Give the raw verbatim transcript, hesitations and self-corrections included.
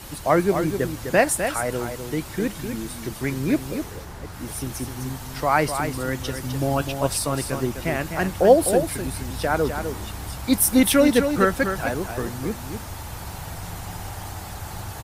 is arguably the best title they could use to bring new players, since it tries to merge as much of Sonic as they can and also introducing Shadow Dimensions. It's literally the perfect title for a new